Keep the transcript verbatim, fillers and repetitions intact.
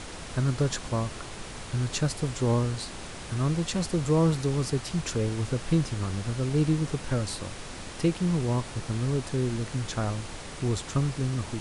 and a Dutch clock, and a chest of drawers, and on the chest of drawers there was a tea tray with a painting on it of a lady with a parasol, taking a walk with a military-looking child who was trundling a hoop.